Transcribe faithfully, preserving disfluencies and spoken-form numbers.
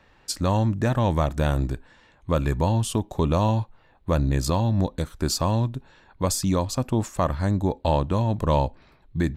اسلام در آوردند و لباس و کلاه و نظام و اقتصاد و سیاست و فرهنگ و آداب را به